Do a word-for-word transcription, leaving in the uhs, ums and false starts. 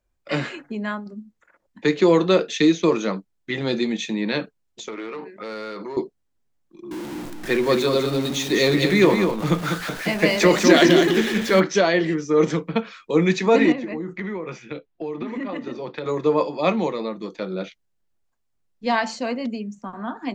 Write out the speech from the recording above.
İnandım. Peki orada şeyi soracağım. Bilmediğim için yine soruyorum. Ee, bu peri bacalarının içi ev gibi ya onun. Evet. Çok cahil. Çok cahil gibi sordum. Onun içi var ya, içi Evet. oyuk gibi orası. Orada mı kalacağız? Otel orada va- var mı oralarda oteller? Ya şöyle diyeyim sana,